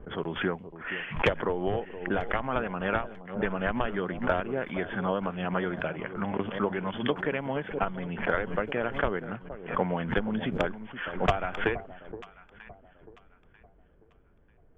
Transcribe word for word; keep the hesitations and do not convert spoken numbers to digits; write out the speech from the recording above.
resolución que aprobó la Cámara de manera de manera mayoritaria y el Senado de manera mayoritaria. Lo que nosotros queremos es administrar el Parque de las Cavernas como ente municipal para hacer